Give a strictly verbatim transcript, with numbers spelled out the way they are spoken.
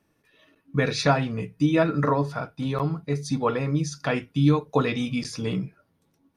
Verŝajne tial Roza tiom scivolemis kaj tio kolerigis lin.